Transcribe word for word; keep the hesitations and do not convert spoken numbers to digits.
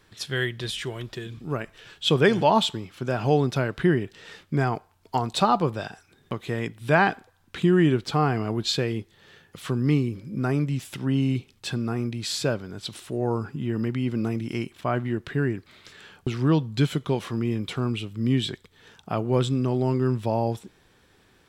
It's very disjointed. Right. So they yeah. lost me for that whole entire period. Now, on top of that, okay, that period of time, I would say for me, ninety-three to ninety-seven, that's a four year, maybe even ninety-eight, five year period, was real difficult for me in terms of music. I wasn't no longer involved